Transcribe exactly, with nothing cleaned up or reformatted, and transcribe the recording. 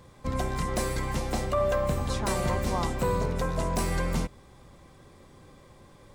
Triad walk.